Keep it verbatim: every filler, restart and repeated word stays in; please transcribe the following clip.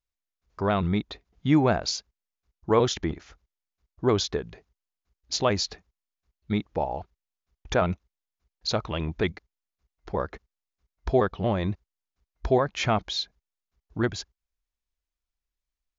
ground meat, U S, roast beef, roasted, sliced, meatball, tongue, suckling pig, pork, pork loin, pork chops, ribs.